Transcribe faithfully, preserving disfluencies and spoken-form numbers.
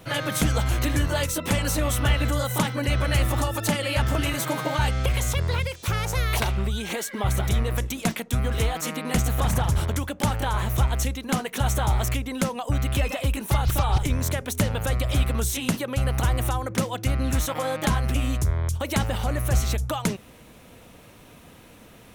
Hvad betyder? Det lyder ikke så pænt og ser usmageligt ud af fræk, men det er banalt for kort fortale, jeg er politisk ukorrekt. Det kan simpelthen ikke passe. Klap den lige i hesten, moster. Dine værdier kan du jo lære til dit næste foster. Og du kan brokke dig herfra til dit nonnekloster. Og skrige dine lunger ud, det giver jeg ikke en fuck for. Ingen skal bestemme, hvad jeg ikke må sige. Jeg mener drengefarven er blå, og det er den lyserøde, der er en pige. Og jeg vil holde fast i jargonen.